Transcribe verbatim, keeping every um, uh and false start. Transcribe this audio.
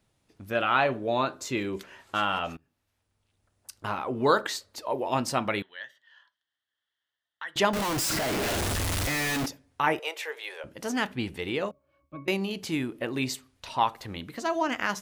that I want to um, uh, work on somebody with, I jump on Skype and I interview them. It doesn't have to be video, but they need to at least talk to me because I want to ask